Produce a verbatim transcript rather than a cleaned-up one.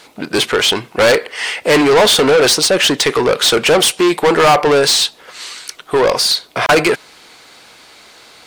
this person, right? And you'll also notice, let's actually take a look. So JumpSpeak, Wonderopolis, who else? How to get